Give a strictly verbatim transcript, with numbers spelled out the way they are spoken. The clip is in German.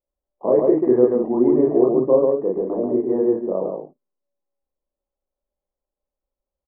Heute gehört die Ruine Rosenberg der Gemeinde Herisau.